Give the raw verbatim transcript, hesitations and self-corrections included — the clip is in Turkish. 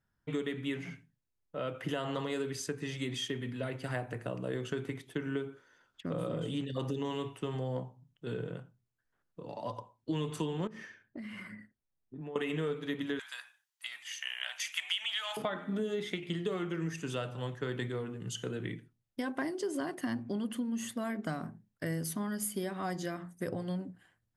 göre bir e, planlama ya da bir strateji geliştirebildiler ki hayatta kaldılar. Yoksa öteki türlü e, Çok zor. yine adını unuttum o, e, o- unutulmuş Morey'ni öldürebilirdi diye düşünüyorum. Yani çünkü bir milyon farklı şekilde öldürmüştü zaten o köyde gördüğümüz kadarıyla. Ya bence zaten unutulmuşlar da e, sonra Siyah Ağaca ve onun